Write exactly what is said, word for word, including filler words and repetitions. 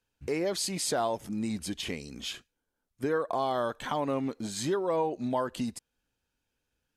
A F C South needs a change. There are, count them, zero marquee teams.